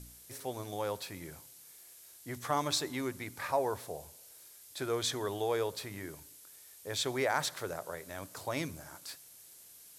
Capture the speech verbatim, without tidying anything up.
faithful and loyal to you. You promised that you would be powerful to those who are loyal to you. And so we ask for that right now, claim that.